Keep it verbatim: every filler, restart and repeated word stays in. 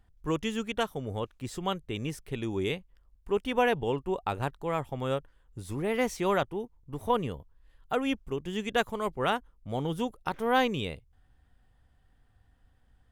প্ৰতিযোগিতাসমূহত কিছুমান টেনিছ খেলুৱৈয়ে প্ৰতিবাৰে বলটো আঘাত কৰাৰ সময়ত জোৰেৰে চিঞৰাটো দোষণীয় আৰু ই প্ৰতিযোগিতাখনৰ পৰা মনোযোগ আঁতৰাই নিয়ে।